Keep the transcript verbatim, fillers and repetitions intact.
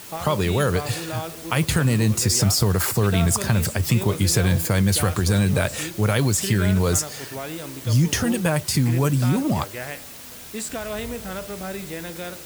probably aware of it. I turn it into some sort of flirting. It's kind of, I think what you said, and if I misrepresented that, what I was hearing was, you turn it back to, what do you want?